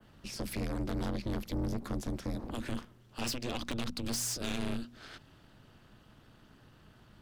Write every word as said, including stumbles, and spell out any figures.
nicht so viel und dann habe ich mich auf die Musik konzentriert. Okay. Hast du dir auch gedacht, du bist äh,